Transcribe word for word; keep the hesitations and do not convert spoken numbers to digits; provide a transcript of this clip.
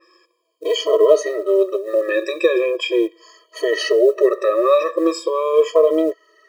E chorou assim, do, do momento em que a gente fechou o portão, ela já começou a choramingar.